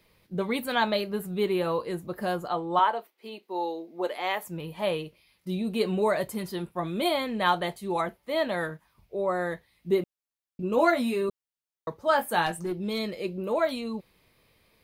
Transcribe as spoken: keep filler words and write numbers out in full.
The reason I made this video is because a lot of people would ask me, hey, do you get more attention from men now that you are thinner? Or did men ignore you? Or plus size, did men ignore you